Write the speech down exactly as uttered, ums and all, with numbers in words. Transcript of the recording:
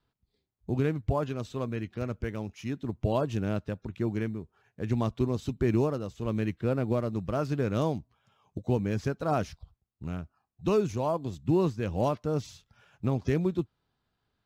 O Grêmio pode na Sul-Americana pegar um título, pode, né? Até porque o Grêmio é de uma turma superior à da Sul-Americana. Agora no Brasileirão, o começo é trágico, né? Dois jogos, duas derrotas, não tem muito